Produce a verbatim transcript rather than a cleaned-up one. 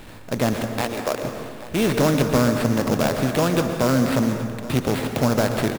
against anybody. He is going to burn some nickelbacks. He's going to burn some people's cornerback too.